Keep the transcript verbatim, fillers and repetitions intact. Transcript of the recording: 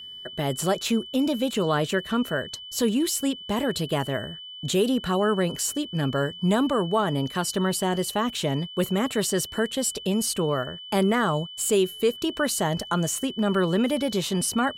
Beds let you individualize your comfort so you sleep better together. J D Power ranks Sleep Number number one in customer satisfaction with mattresses purchased in-store. And now, save fifty percent on the Sleep Number Limited Edition Smart